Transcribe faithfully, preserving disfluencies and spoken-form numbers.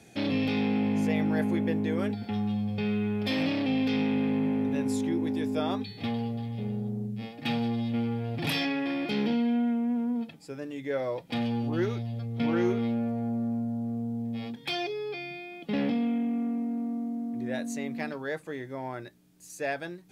Same riff we've been doing. And then scoot with your thumb. So then you go root, root. And do that same kind of riff where you're going seven,